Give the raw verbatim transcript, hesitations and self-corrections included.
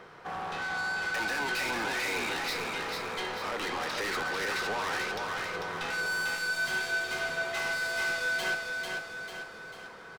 And then came the haze, hardly my favorite way to fly.